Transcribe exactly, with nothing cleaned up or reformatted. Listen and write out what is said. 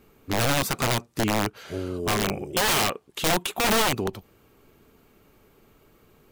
南の魚っていう、あの、今、キノキコランドと